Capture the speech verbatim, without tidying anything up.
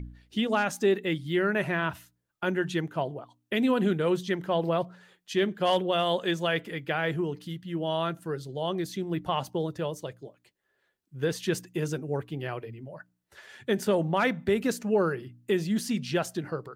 He lasted a year and a half under Jim Caldwell. Anyone who knows Jim Caldwell, Jim Caldwell is like a guy who will keep you on for as long as humanly possible until it's like, look, this just isn't working out anymore. And so my biggest worry is you see Justin Herbert.